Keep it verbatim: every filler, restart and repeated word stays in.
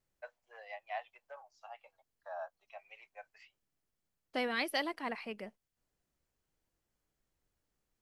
بجد يعني عاش جدا، وانصحك انك تكملي بجد فيه. طيب، عايز اسالك على حاجه.